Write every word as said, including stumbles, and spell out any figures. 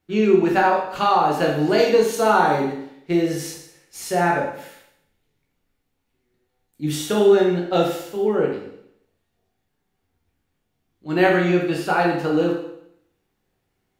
You, without cause, have laid aside his Sabbath. You've stolen authority. Whenever you have decided to live